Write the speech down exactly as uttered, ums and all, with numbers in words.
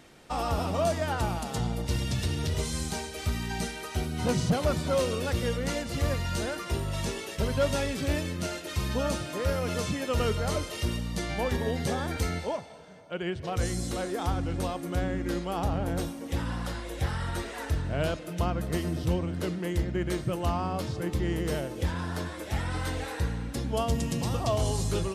Oh ja! Gezellig zo, lekker weertje. Hè? Heb je het ook naar je zin? Goed, heerlijk, dat zie je er leuk uit. Mooi blond haar. Oh, het is maar eens per jaar, dus laat mij nu maar. Ja, ja, ja. Heb maar geen zorgen meer, dit is de laatste keer. Ja, ja, ja. Want als de